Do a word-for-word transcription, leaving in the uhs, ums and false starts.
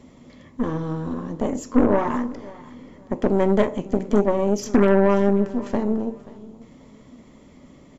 Ah, that's good one. Recommended activity, very small one for family.